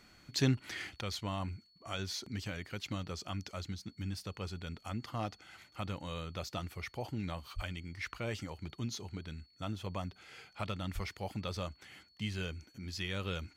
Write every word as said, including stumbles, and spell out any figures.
Das war, als Michael Kretschmer das Amt als Ministerpräsident antrat, hat er das dann versprochen, nach einigen Gesprächen, auch mit uns, auch mit dem Landesverband, hat er dann versprochen, dass er diese Misere